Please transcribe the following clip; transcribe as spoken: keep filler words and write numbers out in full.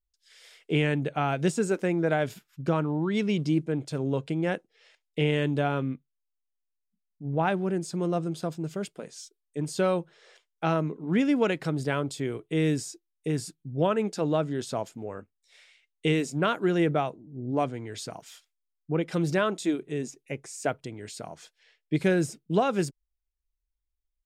And uh, this is a thing that I've gone really deep into looking at. And um, why wouldn't someone love themselves in the first place? And so um, really what it comes down to is, is wanting to love yourself more is not really about loving yourself. What it comes down to is accepting yourself, because love is